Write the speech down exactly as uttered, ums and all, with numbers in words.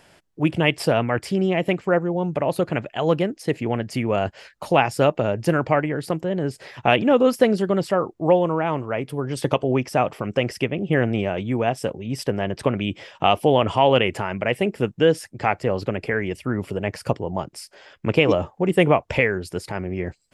weeknights uh, martini, I think, for everyone, but also kind of elegance if you wanted to uh, class up a dinner party or something. Is uh, you know, those things are going to start rolling around, right? We're just a couple weeks out from Thanksgiving here in the uh, U S at least, and then it's going to be uh, full on holiday time. But I think that this cocktail is going to carry you through for the next couple of months. Michaela, what do you think about pears this time of year?